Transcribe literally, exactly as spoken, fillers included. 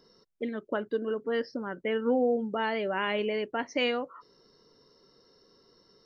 en el cual tú no lo puedes tomar de rumba, de baile, de paseo,